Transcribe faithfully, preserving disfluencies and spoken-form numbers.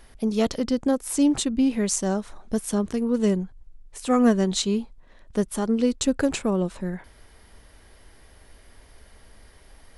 And yet it did not seem to be herself, but something within, stronger than she, that suddenly took control of her.